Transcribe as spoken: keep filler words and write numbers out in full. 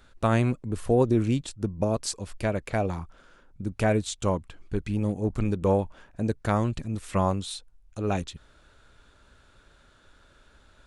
time before they reached the baths of Caracalla, the carriage stopped. Peppino opened the door, and the Count and the Franz alighted.